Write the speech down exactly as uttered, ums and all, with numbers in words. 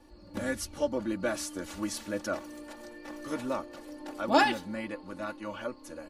It's probably best if we split up. Good luck. I what? wouldn't have made it without your help today.